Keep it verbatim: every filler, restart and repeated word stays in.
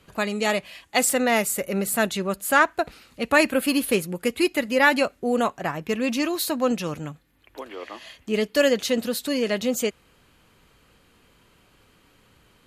quale inviare sms e messaggi WhatsApp, e poi i profili Facebook e Twitter di Radio uno Rai. Pierluigi Russo, buongiorno. Buongiorno. Direttore del Centro Studi dell'Agenzia